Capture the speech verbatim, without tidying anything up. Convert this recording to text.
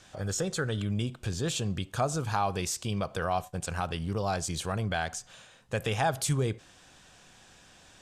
And the Saints are in a unique position because of how they scheme up their offense and how they utilize these running backs, that they have two-way